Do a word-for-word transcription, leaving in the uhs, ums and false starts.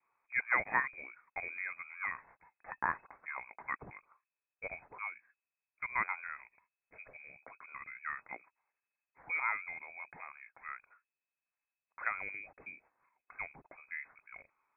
也就二回熬年的事，他二十年了快快，我回来就那两年，我父母不知道的事都，回来走到我家里来，看到我哭，让我肯定是就，